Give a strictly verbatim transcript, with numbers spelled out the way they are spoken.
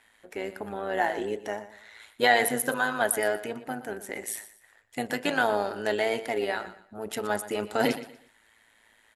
quede como doradita. Y a veces toma demasiado tiempo, entonces siento que no, no le dedicaría mucho más tiempo del